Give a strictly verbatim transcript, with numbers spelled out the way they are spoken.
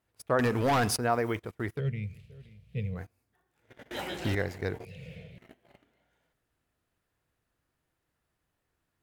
starting at one, so now they wait till three thirty. Anyway, you guys get it.